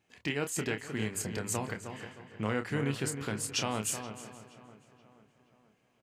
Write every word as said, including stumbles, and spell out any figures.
Die Ärzte der Queen sind in Sorge. Neuer König ist Prinz Charles.